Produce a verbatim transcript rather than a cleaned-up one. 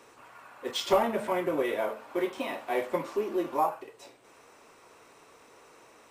It's trying to find a way out, but it can't. I've completely blocked it.